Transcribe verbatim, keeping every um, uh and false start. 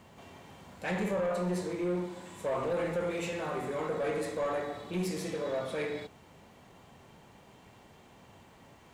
Thank you for watching this video. For more information or if you want to buy this product, please visit our website